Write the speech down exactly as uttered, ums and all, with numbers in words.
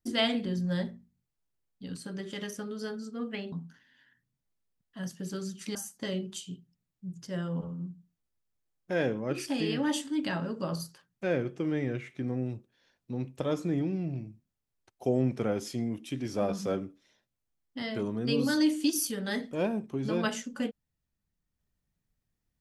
velhos, né? Eu sou da geração dos anos noventa. As pessoas utilizam bastante. Então, É, eu não acho sei, eu que. acho legal, eu gosto. É, eu também acho que não, não traz nenhum contra, assim, utilizar, Uhum. sabe? É, Pelo nem menos. malefício, né? É, pois Não é. machuca.